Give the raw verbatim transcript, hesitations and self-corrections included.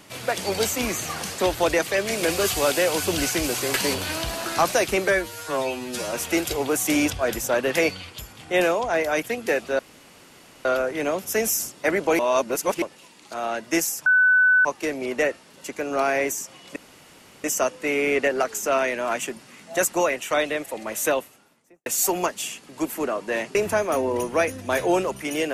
Back overseas, so for their family members who are there also missing the same thing. After I came back from a stint overseas, I decided, hey, you know, I, I think that, uh, uh, you know, since everybody, uh, this Hokkien mee, that chicken rice, this satay, that laksa, you know, I should just go and try them for myself. There's so much good food out there. At the same time, I will write my own opinion